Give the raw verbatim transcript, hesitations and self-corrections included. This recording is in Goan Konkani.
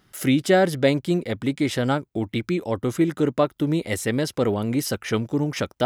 फ्रीचार्ज बँकिंग ऍप्लिकेशनाक ओटीपी ऑटोफिल करपाक तुमी एसएमएस परवानगी सक्षम करूंक शकता?